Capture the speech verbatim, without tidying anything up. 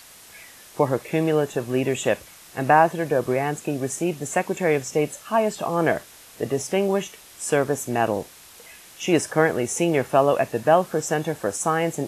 For her cumulative leadership, Ambassador Dobriansky received the Secretary of State's highest honor, the Distinguished Service Medal. She is currently Senior Fellow at the Belfer Center for Science and